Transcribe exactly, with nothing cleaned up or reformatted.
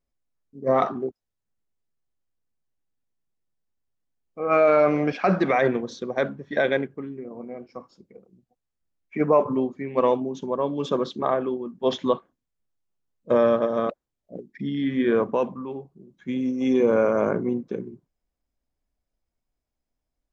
لا. آه، مش حد بعينه، بس بحب في اغاني كل اغنيه لشخص كده. في بابلو، في مروان موسى. مروان موسى بسمع له البوصله. آه. في بابلو، في آه مين تاني؟